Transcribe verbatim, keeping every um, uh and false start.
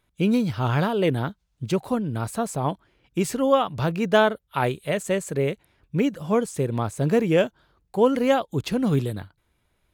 ᱤᱧᱤᱧ ᱦᱟᱦᱟᱲᱟᱜ ᱞᱮᱱᱟ ᱡᱚᱠᱷᱚᱱ ᱱᱟᱥᱟ ᱥᱟᱶ ᱤᱥᱨᱳᱼᱟᱜ ᱵᱷᱟᱹᱜᱤᱫᱟᱨ ᱟᱭ ᱮᱥ ᱮᱥ ᱨᱮ ᱢᱤᱫ ᱦᱚᱲ ᱥᱮᱨᱢᱟ ᱥᱟᱸᱜᱷᱟᱹᱨᱤᱭᱟᱹ ᱠᱳᱞ ᱨᱮᱭᱟᱜ ᱩᱪᱷᱟᱹᱱ ᱦᱩᱭ ᱞᱮᱱᱟ ᱾